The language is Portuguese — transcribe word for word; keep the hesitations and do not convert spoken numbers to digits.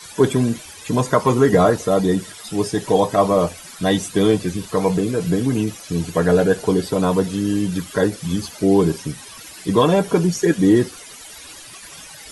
Pô, tinha, um, tinha umas capas legais, sabe? Aí se você colocava na estante, assim, ficava bem, bem bonito, assim. Tipo, a galera colecionava de, de ficar de expor, assim. Igual na época do C D.